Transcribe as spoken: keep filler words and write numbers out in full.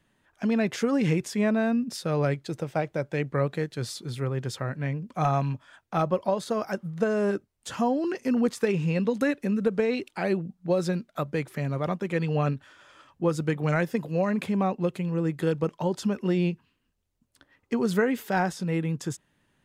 I mean, I truly hate C N N, so like just the fact that they broke it just is really disheartening. Um, uh, but also uh, the tone in which they handled it in the debate, I wasn't a big fan of. I don't think anyone was a big winner. I think Warren came out looking really good, but ultimately it was very fascinating to